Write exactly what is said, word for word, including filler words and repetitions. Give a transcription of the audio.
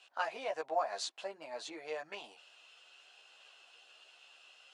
I hear the boy as plainly as you hear me.